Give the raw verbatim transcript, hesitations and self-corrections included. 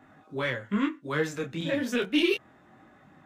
Where? Hmm? Where's the bee? There's a bee?